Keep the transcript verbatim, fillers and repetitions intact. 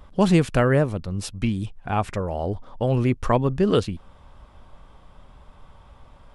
What if their evidence be, after all, only probability?